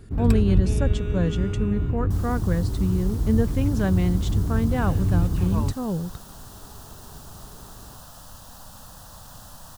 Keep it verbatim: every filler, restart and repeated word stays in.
Only it is such a pleasure to report progress to you in the things I managed to find out without being told.